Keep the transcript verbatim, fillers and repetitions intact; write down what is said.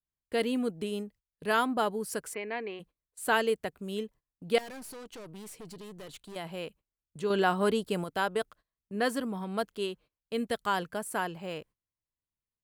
کریم الدین رام بابو سکسینہ نے سال تکمیل گیارہ سو چوبیس ہجری درج کیا ہے جو لاہوری کے مطابق نذر محمد کے انتقال کا سال ہے۔